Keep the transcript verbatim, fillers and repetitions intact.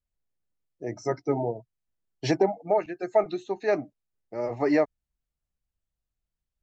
Exactement. J'étais, moi, j'étais fan de Sofiane. Euh,